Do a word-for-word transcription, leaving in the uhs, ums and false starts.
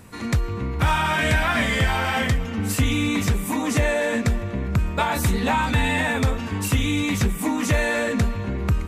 Aïe, aïe, aïe, si je vous gêne, bah c'est la même. Si je vous gêne,